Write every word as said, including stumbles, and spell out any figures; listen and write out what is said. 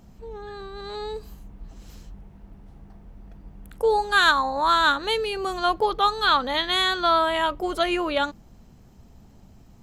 กูเหงาอ่ะไม่มีมึงแล้วกูต้องเหงาแน่ๆเลยอ่ะกูจะอยู่ยัง